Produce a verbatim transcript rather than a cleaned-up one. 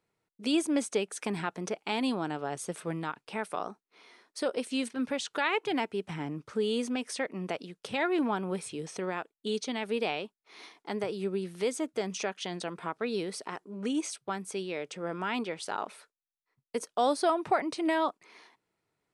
These mistakes can happen to any one of us if we're not careful. So if you've been prescribed an EpiPen, please make certain that you carry one with you throughout each and every day, and that you revisit the instructions on proper use at least once a year to remind yourself. It's also important to note